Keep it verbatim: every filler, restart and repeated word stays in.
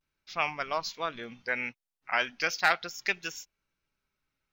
from my lost volume, then I'll just have to skip this